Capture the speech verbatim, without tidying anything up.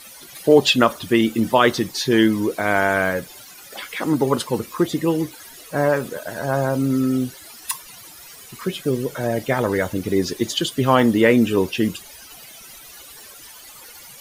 fortunate enough to be invited to, uh, I can't remember what it's called, the Critical, uh, um, the Critical uh, Gallery, I think it is. It's just behind the Angel Tube